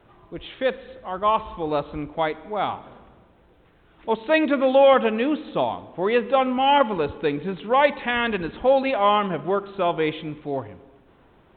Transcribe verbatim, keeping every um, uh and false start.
which fits our gospel lesson quite well. Oh, sing to the Lord a new song, for he has done marvelous things. His right hand and his holy arm have worked salvation for him.